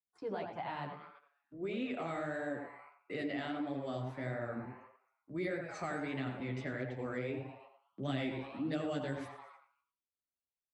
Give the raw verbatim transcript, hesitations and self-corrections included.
you'd like to add? We are in animal welfare. We are carving out new territory like no other